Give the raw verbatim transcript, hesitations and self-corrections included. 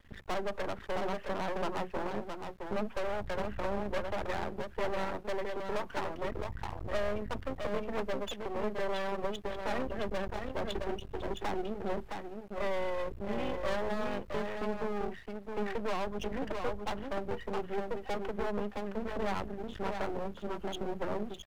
As operações nacionais da Amazônia não foram operações deflagradas pela delegacia local. É importante saber que a reserva de Piloto é uma das principais reservas ativas do país, e ela tem sido alvo de muita preocupação desse nível por conta do aumento acentuado dos desmatamentos nos últimos anos,